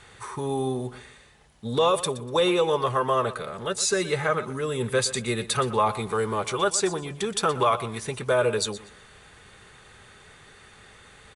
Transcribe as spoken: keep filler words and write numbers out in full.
who love to wail on the harmonica. And let's say you haven't really investigated tongue blocking very much, or let's say when you do tongue blocking, you think about it as a